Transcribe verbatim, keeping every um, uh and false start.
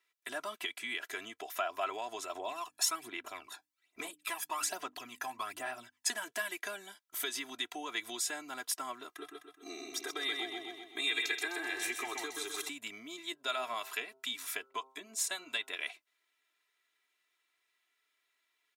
La Banque Q est reconnue pour faire valoir vos avoirs sans vous les prendre. Mais quand vous pensez à votre premier compte bancaire, tu sais, dans le temps à l'école, là, vous faisiez vos dépôts avec vos scènes dans la petite enveloppe. Là, là, là, là. Mmh, c'était bien beau. Mais avec le temps, ce compte-là vous a coûté des milliers de dollars en frais, puis vous ne faites pas une scène d'intérêt.